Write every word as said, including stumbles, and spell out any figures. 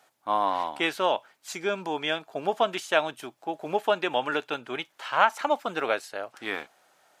어. 그래서 지금 보면 공모펀드 시장은 죽고 공모펀드에 머물렀던 돈이 다 사모펀드로 갔어요. 예.